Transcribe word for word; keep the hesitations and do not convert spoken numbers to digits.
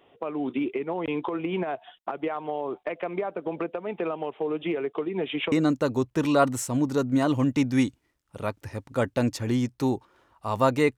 paludi e noi in collina abbiamo è cambiata completamente la morfologia, le colline ci sono ಏನಂತ ಗೊತ್ತಿರ್ಲಾರ್ದ್ ಸಮುದ್ರದ್ ಮ್ಯಾಲ್ ಹೊಂಟಿದ್ವಿ. ರಕ್ತ್ ಹೆಪ್ಗಟ್ಟಂಗ್ ಛಳಿ ಇತ್ತು. ಅವಾಗೇ